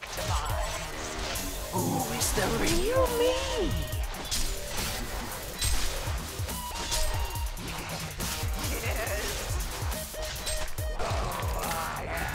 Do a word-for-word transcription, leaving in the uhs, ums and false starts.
Who is the real me?